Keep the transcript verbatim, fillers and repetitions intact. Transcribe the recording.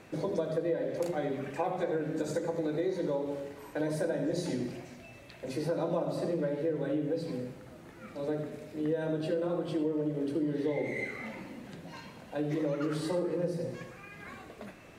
Khutbah today, I, took, I talked to her just a couple of days ago, and I said, I miss you. And she said, Abba, I'm sitting right here, why do you miss me? I was like, yeah, but you're not what you were when you were two years old. I, you know, you're so innocent.